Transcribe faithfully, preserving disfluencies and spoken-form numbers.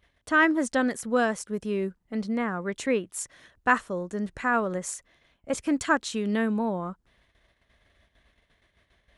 Time has done its worst with you, and now retreats, baffled and powerless. It can touch you no more.